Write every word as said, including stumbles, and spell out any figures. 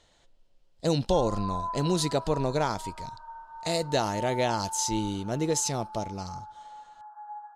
È un porno, è musica pornografica. Eh dai ragazzi, ma di che stiamo a parlare?